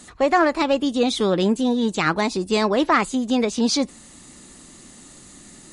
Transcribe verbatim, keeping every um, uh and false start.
回到了台北地检署林静义检察官时间，违法吸金的刑事